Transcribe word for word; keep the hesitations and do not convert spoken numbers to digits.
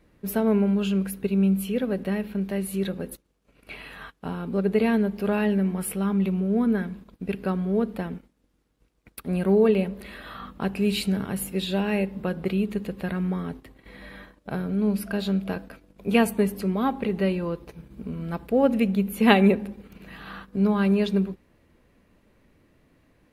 Тем самым мы можем экспериментировать, да, и фантазировать. Благодаря натуральным маслам лимона, бергамота, нероли отлично освежает, бодрит этот аромат. Ну, скажем так, ясность ума придает, на подвиги тянет. Ну а нежный